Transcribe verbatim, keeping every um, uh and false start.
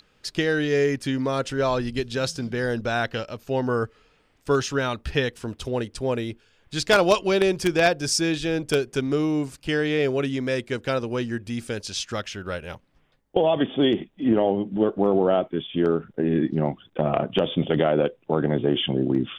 Carrier to Montreal. You get Justin Barron back, a, a former first-round pick from twenty twenty. Just kind of what went into that decision to, to move Carrier, and what do you make of kind of the way your defense is structured right now? Well, obviously, you know, where, where we're at this year, you know, uh, Justin's a guy that organizationally we've